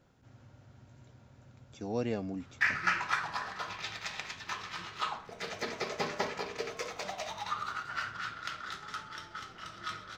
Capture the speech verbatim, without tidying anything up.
теория мультика